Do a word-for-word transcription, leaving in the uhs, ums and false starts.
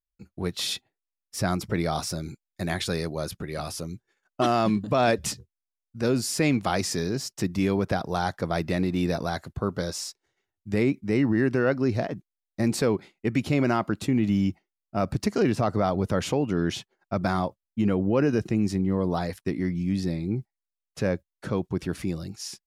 which sounds pretty awesome. And actually it was pretty awesome. Um, but those same vices, to deal with that lack of identity, that lack of purpose, they, they reared their ugly head. And so it became an opportunity, uh, particularly to talk about with our soldiers about, you know, what are the things in your life that you're using to cope with your feelings?